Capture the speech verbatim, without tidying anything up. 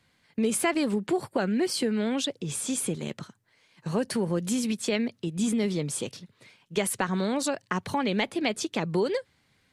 Mais savez-vous pourquoi Monsieur Monge est si célèbre? Retour au dix-huitième et dix-neuvième siècle. Gaspard Monge apprend les mathématiques à Beaune.